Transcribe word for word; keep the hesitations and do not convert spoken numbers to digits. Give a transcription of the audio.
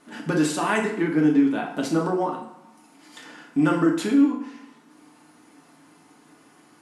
But decide that you're going to do that. That's number one. Number two,